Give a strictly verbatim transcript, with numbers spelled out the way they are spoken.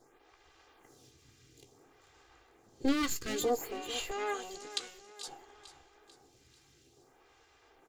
Ну, скажи еще.